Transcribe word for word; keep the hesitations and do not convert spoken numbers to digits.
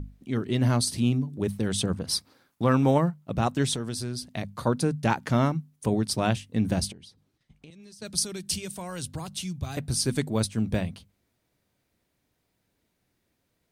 your in-house team with their service. Learn more about their services at carta.com forward slash investors. In this episode of T F R is brought to you by Pacific Western Bank.